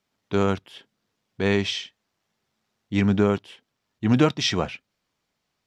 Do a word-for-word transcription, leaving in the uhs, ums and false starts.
dört, beş, yirmi dört. yirmi dört dişi var.